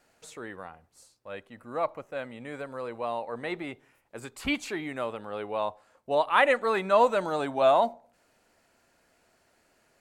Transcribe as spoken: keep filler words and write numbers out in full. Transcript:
nursery rhymes. Like you grew up with them, you knew them really well, or maybe as a teacher you know them really well. Well, I didn't really know them really well.